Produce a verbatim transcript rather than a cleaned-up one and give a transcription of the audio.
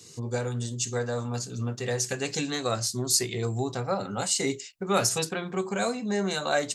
o lugar onde a gente guardava os materiais, cadê aquele negócio? Não sei. Eu voltava, ah, não achei. Eu falei, ah, se fosse pra me procurar, eu ia mesmo, ia lá e, tipo,